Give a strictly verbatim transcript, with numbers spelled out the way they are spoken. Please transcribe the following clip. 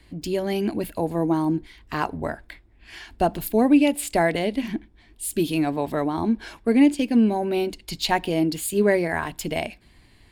dealing with overwhelm at work. But before we get started, speaking of overwhelm, we're going to take a moment to check in to see where you're at today.